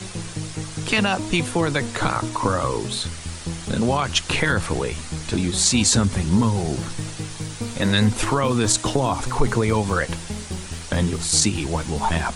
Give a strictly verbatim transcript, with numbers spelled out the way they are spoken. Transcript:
Get up before the cock crows, then watch carefully till you see something move, and then throw this cloth quickly over it, and you'll see what will happen.